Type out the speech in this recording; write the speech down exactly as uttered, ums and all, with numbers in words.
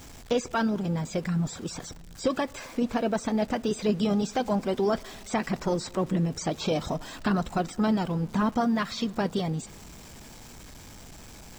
ესპანურ ენაზე გამოსვლისას. ზოგად ვითარებასთან ერთად ის რეგიონის და კონკრეტულად საქართველოს პრობლემებსაც შეეხო. გამოთქვა რწმენა, რომ დაბალ ნახშირბადიანის